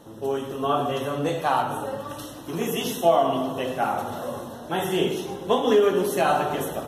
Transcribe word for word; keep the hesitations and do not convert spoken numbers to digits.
oito, nove, dez é um decágono. E não existe fórmula de decágono. Mas veja, vamos ler o enunciado da questão.